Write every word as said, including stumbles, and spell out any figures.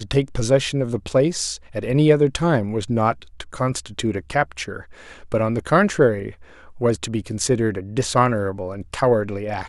To take possession of the place at any other time was not to constitute a capture, but on the contrary was to be considered a dishonorable and cowardly act.